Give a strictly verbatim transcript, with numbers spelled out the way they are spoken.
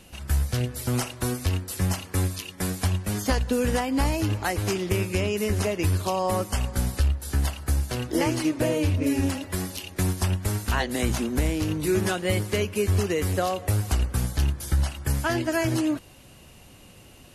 Saturday night, I feel the gate is getting hot. Lazy baby, I'll make you main, you know they take it to the top. I'll drive you